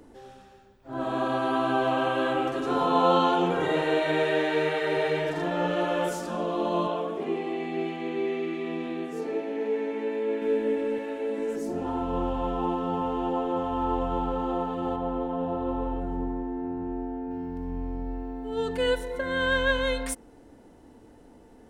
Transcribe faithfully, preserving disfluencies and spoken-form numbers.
Give thanks.